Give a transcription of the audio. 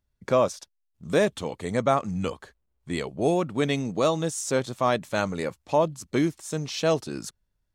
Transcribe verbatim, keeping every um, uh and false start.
Cost. They're talking about Nook, the award-winning wellness-certified family of pods, booths, and shelters